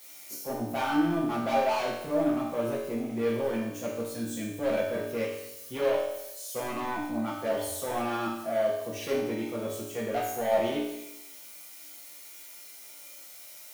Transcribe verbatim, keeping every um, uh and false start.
spontaneo, ma dall'altro è una cosa che mi devo in un certo senso imporre, perché io sono una persona eh, cosciente di cosa succede là fuori